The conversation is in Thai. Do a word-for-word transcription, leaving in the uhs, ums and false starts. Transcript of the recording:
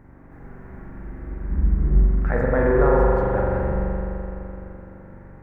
ใครจะไปรู้เล่าว่าเขาคิดแบบนั้น